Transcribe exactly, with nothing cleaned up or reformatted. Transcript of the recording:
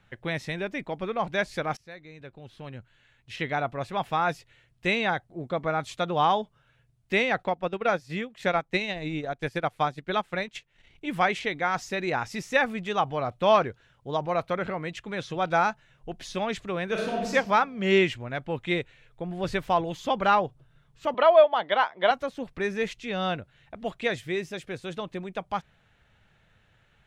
sequência ainda tem Copa do Nordeste, será segue ainda com o sonho de chegar à próxima fase, tem a, o Campeonato Estadual, tem a Copa do Brasil, que será tem aí a terceira fase pela frente, e vai chegar à Série A. Se serve de laboratório, o laboratório realmente começou a dar opções para o Anderson observar mesmo, né? Porque, como você falou, Sobral. Sobral é uma gra- grata surpresa este ano. É porque, às vezes, as pessoas não têm muita paciência.